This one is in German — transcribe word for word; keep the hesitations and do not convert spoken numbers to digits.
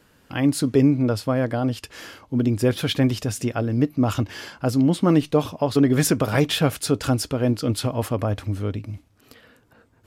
einzubinden. Das war ja gar nicht unbedingt selbstverständlich, dass die alle mitmachen. Also muss man nicht doch auch so eine gewisse Bereitschaft zur Transparenz und zur Aufarbeitung würdigen?